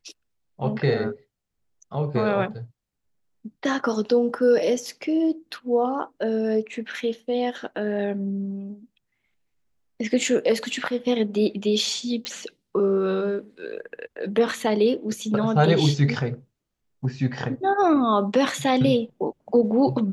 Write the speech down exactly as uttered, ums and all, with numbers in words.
Ok, Donc, euh, ok, ouais, ouais. ok. D'accord. Donc, euh, est-ce que toi, euh, tu préfères, euh, est-ce que tu, est-ce que tu préfères des, des chips euh, euh, beurre salé ou Sa- sinon Salé des ou chips... sucré? Ou sucré? Non, beurre salé au, au goût